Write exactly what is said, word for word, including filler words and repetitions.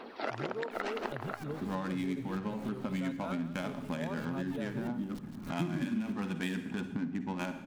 There are already core developers. I mean, you probably just got a play there earlier. Uh, and a number of the beta participant people that